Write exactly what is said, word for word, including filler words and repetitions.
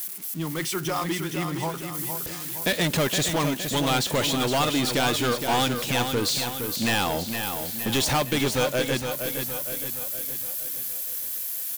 you know, makes their job even even harder. And, and coach, just one one last question. A lot of these guys are on campus now, and just how big of a, a, a, a